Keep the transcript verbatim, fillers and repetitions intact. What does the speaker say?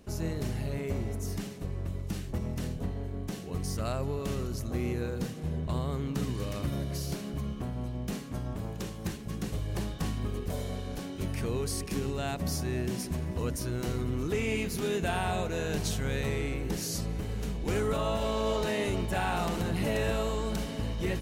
In hate, once I was Leah on the rocks. The coast collapses, autumn leaves without a trace. We're rolling down a hill, yet